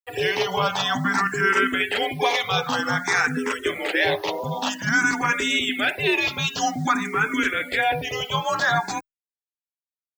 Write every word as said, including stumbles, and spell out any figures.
Yere wani obiru yere me nyumpa Emanuela gadi no nyomoleko. Yere wani manere me nyumpa Emanuela gadi no nyomoleko.